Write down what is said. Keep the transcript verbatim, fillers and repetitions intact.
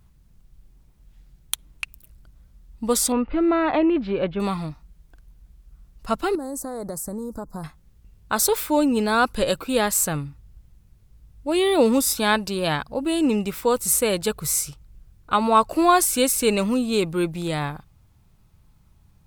Bosompema ani gye adwuma ho. Papa Mensah yɛ dasani papa. Asɔfoɔ nyinaa pɛ akuya asɛm. Woyere wo ho suade a, wobɛyɛ nimdifoɔ te sɛ agya kusi. Amoako asiesie ne ho yie bere biara.